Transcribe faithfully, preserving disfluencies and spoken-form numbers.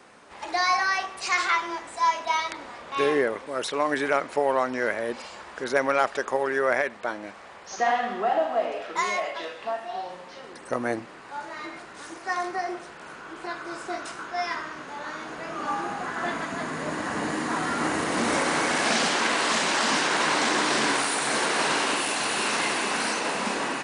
And I like to hang upside down on my bed. Do you? Well, so long as you don't fall on your head, because then we'll have to call you a headbanger. Stand well away from the uh, edge of platform two. Come in. Come on. I'm standing. I'm standing.